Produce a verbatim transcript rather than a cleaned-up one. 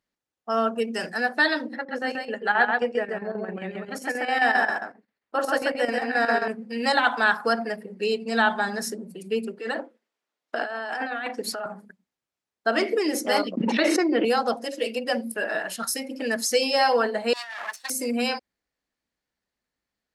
اه جدا، انا فعلا بحب زي الالعاب جدا عموما، يعني بحس ان هي فرصه جدا ان احنا نلعب مع اخواتنا في البيت، نلعب مع الناس اللي في البيت وكده. فانا معاكي بصراحه. طب انت بالنسبه اه لك بتحس ان الرياضه بتفرق جدا في شخصيتك النفسيه، ولا هي بتحس ان هي